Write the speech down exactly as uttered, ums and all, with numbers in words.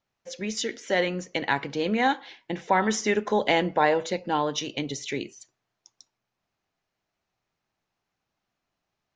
research settings in academia and pharmaceutical and biotechnology industries.